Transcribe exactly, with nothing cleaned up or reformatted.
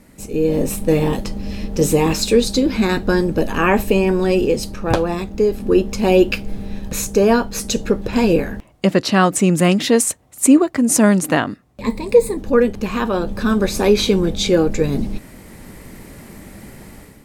Is that disasters do happen, but our family is proactive. We take steps to prepare. If a child seems anxious, see what concerns them. I think it's important to have a conversation with children.